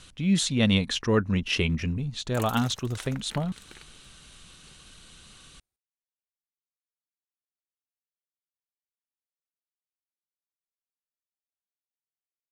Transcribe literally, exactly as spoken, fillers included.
Do you see any extraordinary change in me? Stella asked with a faint smile.